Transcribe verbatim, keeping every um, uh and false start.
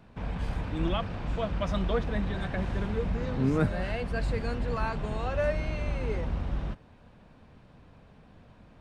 Indo lá, pô, passando dois, três dias na carreteira, meu Deus. É, a gente tá chegando de lá agora e...